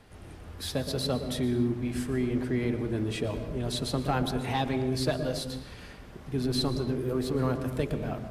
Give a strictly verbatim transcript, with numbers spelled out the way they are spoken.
sets us up to be free and creative within the show. You know, so sometimes having the set list gives us something that we don't have to think about.